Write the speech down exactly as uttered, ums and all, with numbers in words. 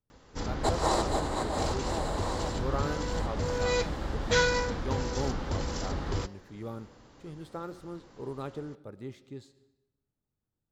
Durant बादशाह योंगकोंग बादशाह मानنہٕ چھُ یِوان چھُ ہندوستانس منٛز اروناچل پردیش کِس